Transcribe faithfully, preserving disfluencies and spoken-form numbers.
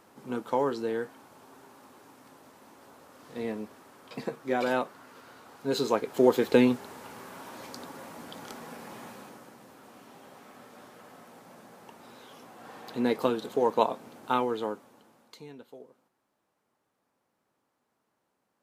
no cars there, and got out. This was like at four fifteen. And they closed at four o'clock. Hours are ten to four.